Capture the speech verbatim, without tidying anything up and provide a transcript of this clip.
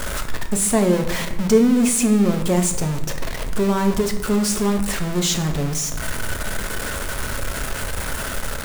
A sail, dimly seen or guessed at, glided ghost-like through the shadows.